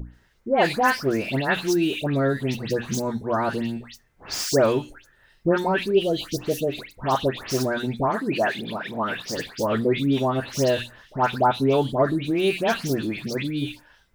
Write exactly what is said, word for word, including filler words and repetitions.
Yeah, exactly. And as we emerge into this more broadened scope, there might be like specific topics to learning Barbie that you might want us to explore. Maybe you want us to talk about the old Barbie V H S movies. Maybe